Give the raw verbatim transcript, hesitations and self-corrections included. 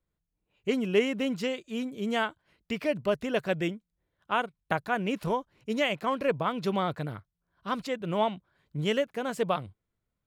ᱤᱧ ᱞᱟᱹᱭ ᱮᱫᱟᱧ ᱡᱮ ᱤᱧ ᱤᱧᱟᱜ ᱴᱤᱠᱤᱴ ᱵᱟᱹᱛᱤᱞ ᱟᱠᱟᱫᱟᱧ ᱟᱨ ᱴᱟᱠᱟ ᱱᱤᱛ ᱦᱚᱸ ᱤᱧᱟᱜ ᱮᱠᱟᱣᱩᱱᱴ ᱨᱮ ᱵᱟᱝ ᱡᱚᱢᱟ ᱟᱠᱟᱱᱟ ᱾ ᱟᱢ ᱪᱮᱫ ᱱᱚᱣᱟᱢ ᱧᱮᱞᱮᱫ ᱠᱟᱱᱟ ᱥᱮ ᱵᱟᱝ ?